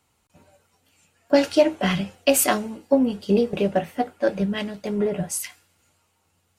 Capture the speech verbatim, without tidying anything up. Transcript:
Cualquier par es aún un equilibrio perfecto de mano temblorosa.